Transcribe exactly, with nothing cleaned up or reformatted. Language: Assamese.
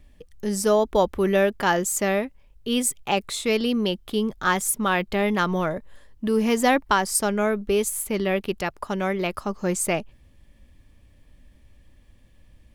য popular culture is actually making আছ স্মাৰ্টাৰ নামৰ দুহেজাৰ পাঁচ চনৰ বেষ্টচেলাৰ কিতাপখনৰ লেখক হৈছে।